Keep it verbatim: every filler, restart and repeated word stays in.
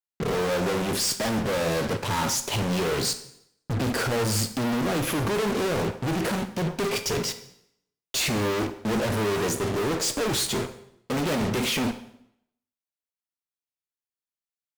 or where you've spent the, the past ten years. Because in life, for good and ill, we become addicted to whatever it is that we're exposed to. And again, addiction